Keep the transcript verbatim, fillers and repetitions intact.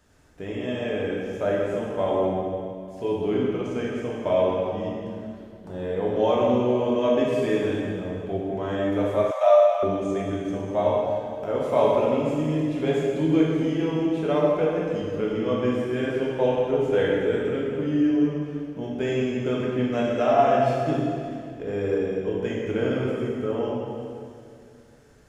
Tem é, sair de São Paulo. Sou doido para sair de São Paulo aqui. É, eu moro no, no A B C, né? É um pouco mais afastado do centro de São Paulo. Aí eu falo, para mim, se tivesse tudo aqui, eu não tirava o pé daqui. Para mim, o A B C é São Paulo que deu certo. É tranquilo, não tem tanta criminalidade, é, não tem trânsito, então